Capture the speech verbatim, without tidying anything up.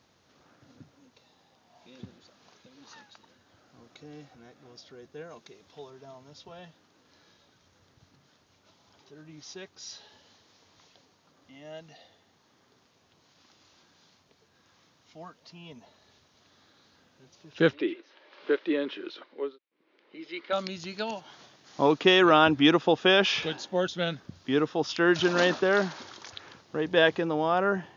Okay, there's thirty-six there. Okay, and that goes straight there. Okay, pull her down this way. thirty-six and fourteen. That's fifty. fifty inches. Was easy come, easy go. Okay, Ron, beautiful fish. Good sportsman. Beautiful sturgeon right there. Right back in the water.